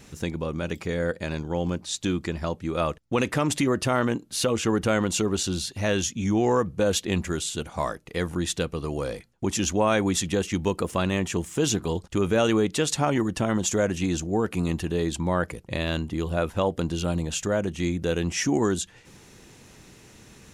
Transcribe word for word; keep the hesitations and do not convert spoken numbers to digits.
Think about Medicare and enrollment. Stu can help you out. When it comes to your retirement, South Retirement Services has your best interests at heart every step of the way, which is why we suggest you book a financial physical to evaluate just how your retirement strategy is working in today's market. And you'll have help in designing a strategy that ensures